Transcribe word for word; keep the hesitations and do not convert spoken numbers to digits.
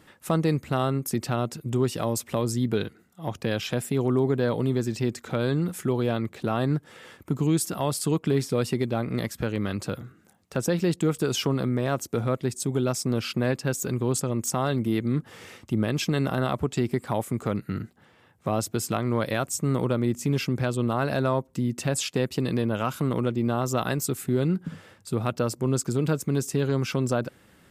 fand den Plan, Zitat, durchaus plausibel. Auch der Chef-Virologe der Universität Köln, Florian Klein, begrüßt ausdrücklich solche Gedankenexperimente. Tatsächlich dürfte es schon im März behördlich zugelassene Schnelltests in größeren Zahlen geben, die Menschen in einer Apotheke kaufen könnten. War es bislang nur Ärzten oder medizinischem Personal erlaubt, die Teststäbchen in den Rachen oder die Nase einzuführen, so hat das Bundesgesundheitsministerium schon seit